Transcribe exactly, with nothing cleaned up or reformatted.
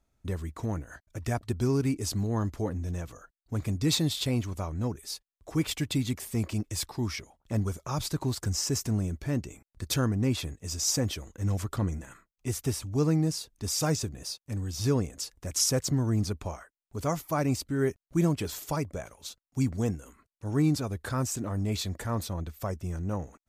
At every corner, adaptability is more important than ever. When conditions change without notice, quick strategic thinking is crucial. And with obstacles consistently impending, determination is essential in overcoming them. It's this willingness, decisiveness, and resilience that sets Marines apart. With our fighting spirit, we don't just fight battles, we win them. Marines are the constant our nation counts on to fight the unknown.